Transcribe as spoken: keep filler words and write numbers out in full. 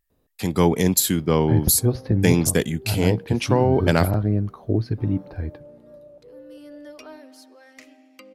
can go into those things that you can't control. And I